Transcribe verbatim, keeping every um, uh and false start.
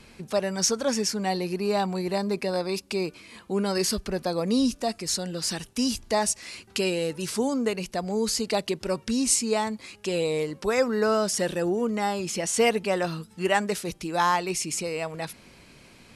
Para nosotros es una alegría muy grande cada vez que uno de esos protagonistas, que son los artistas que difunden esta música, que propician que el pueblo se reúna y se acerque a los grandes festivales y sea una